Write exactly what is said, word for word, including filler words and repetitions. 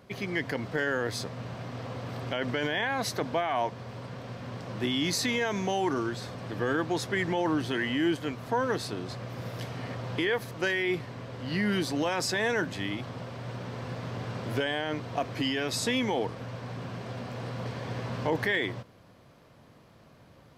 Making a comparison, I've been asked about the E C M motors, the variable speed motors that are used in furnaces, if they use less energy than a P S C motor. Okay,